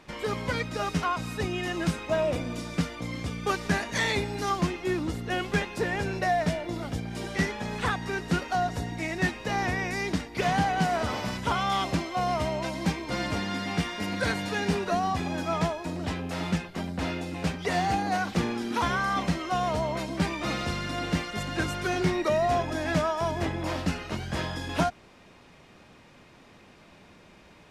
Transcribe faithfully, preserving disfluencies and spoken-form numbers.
to break up our scene in this way, but there ain't no use in pretending it happened to us any day. Girl, how long this been going on? Yeah, how long has this been going on?